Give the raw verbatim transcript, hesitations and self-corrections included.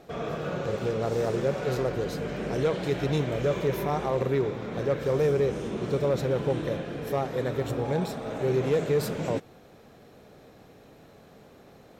perquè la realitat és la que és. Allò que tenim, allò que fa el riu, allò que l'Ebre i tota la seva conca fa en aquests moments, jo diria que és el